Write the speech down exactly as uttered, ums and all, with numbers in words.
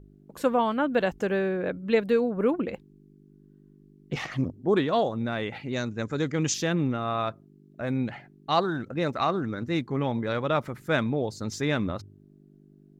Och så varnad, berättar du. Blev du orolig? Både ja och nej egentligen. För att jag kunde känna en all, rent allmänt i Colombia. Jag var där för fem år sedan senast.